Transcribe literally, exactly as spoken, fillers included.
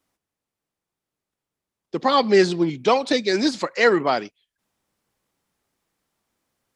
The problem is when you don't take it, and this is for everybody,